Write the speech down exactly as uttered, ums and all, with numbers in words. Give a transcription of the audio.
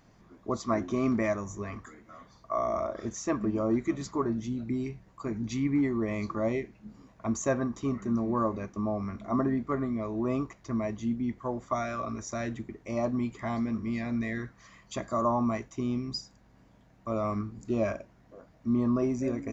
What's my game battles link? Uh, it's simple, yo. You could just go to G B, click G B rank, right? I'm seventeenth in the world at the moment. I'm going to be putting a link to my G B profile on the side. You could add me, comment me on there, check out all my teams. But um, yeah, me and Lazy, like I